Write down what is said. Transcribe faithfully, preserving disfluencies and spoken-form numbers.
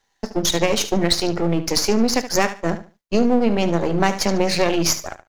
s'aconsegueix una sincronització més exacta i un moviment de la imatge més realista.